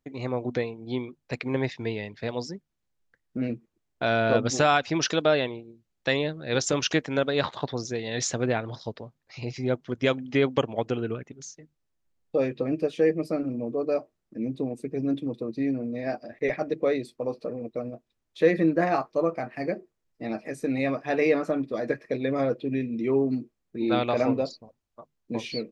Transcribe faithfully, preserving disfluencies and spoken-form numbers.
ان هي موجوده، يعني دي متاكد منها مية في المية، يعني فاهم قصدي. مم. آه طب بس أنا في مشكله بقى يعني تانية، هي بس مشكله ان انا بقى إيه اخد خطوه ازاي، يعني لسه بادئ على ما اخد خطوه هي دي اكبر دي أكبر, دي أكبر معضله دلوقتي بس يعني. طيب طب انت شايف مثلا الموضوع ده، ان انتوا فكره ان انتوا مرتبطين وان هي هي حد كويس خلاص تمام الكلام ده، شايف ان ده هيعطلك عن حاجه؟ يعني هتحس ان هي، هل هي مثلا بتبقى عايزاك تكلمها طول اليوم لا لا الكلام ده؟ خالص، لا، لا مش خالص.